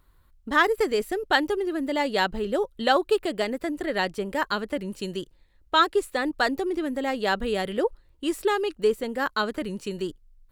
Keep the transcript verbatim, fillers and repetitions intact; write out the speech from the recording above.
భారతదేశం పంతొమ్మిది వందల యాభైలో లౌకిక గణతంత్ర రాజ్యంగా అవతరించింది, పాకిస్తాన్ పంతొమ్మిది వందల యాభై ఆరులో ఇస్లామిక్ దేశంగా అవతరించింది.